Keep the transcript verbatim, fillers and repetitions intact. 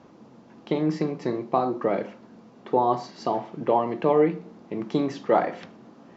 Kensington Park Drive Tuas South Dormitory and King's Drive